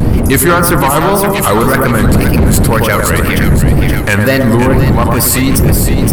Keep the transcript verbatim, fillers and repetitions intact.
If you're on survival, I would recommend taking this torch out right here, and then luring them up a seat